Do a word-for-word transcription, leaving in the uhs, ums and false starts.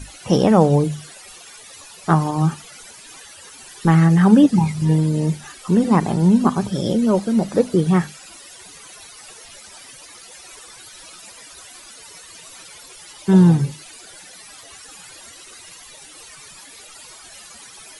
Thẻ rồi. Ờ. Mà không biết là không biết là bạn muốn bỏ thẻ vô cái mục đích gì ha? Ừm.